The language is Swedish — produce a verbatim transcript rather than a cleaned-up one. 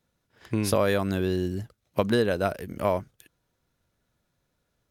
Mm. Sa jag nu i, vad blir det? Där, ja,